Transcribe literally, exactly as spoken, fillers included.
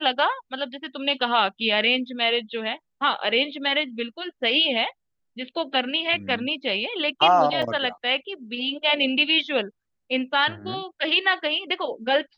लगा, मतलब जैसे तुमने कहा कि अरेंज मैरिज जो है, हाँ अरेंज मैरिज बिल्कुल सही है, जिसको करनी है हम्म। करनी चाहिए, लेकिन हाँ मुझे और ऐसा क्या। लगता है कि बीइंग एन इंडिविजुअल, इंसान हम्म। को कहीं ना कहीं देखो, गर्ल्स